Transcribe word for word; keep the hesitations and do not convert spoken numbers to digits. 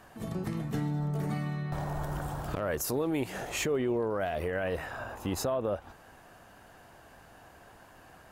All right, so let me show you where we're at here. I, if you saw the